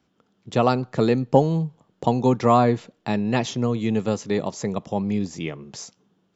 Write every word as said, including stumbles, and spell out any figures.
Jalan Kelempong, Punggol Drive and National University of Singapore Museums.